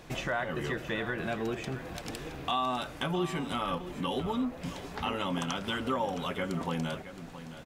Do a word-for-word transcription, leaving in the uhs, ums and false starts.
track that's your favorite in Evolution? Uh, Evolution, uh, the old one? I don't know, man. I, they're they're all like I've been playing that.